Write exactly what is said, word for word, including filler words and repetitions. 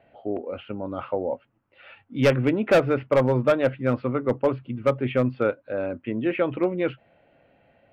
Szymona Hołowni. Jak wynika ze sprawozdania finansowego Polski dwa tysiące pięćdziesiąt, również